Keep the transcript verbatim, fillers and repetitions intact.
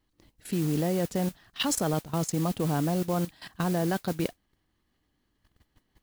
في ولاية حصلت عاصمتها ملبورن على لقب